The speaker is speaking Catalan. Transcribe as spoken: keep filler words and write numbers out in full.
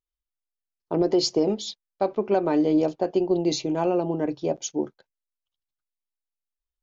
Al mateix temps, va proclamar lleialtat incondicional a la monarquia Habsburg.